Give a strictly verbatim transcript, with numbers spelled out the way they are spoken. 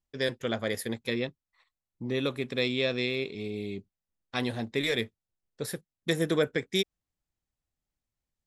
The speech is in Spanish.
dentro de las variaciones que habían, de lo que traía de eh, años anteriores. Entonces, desde tu perspectiva,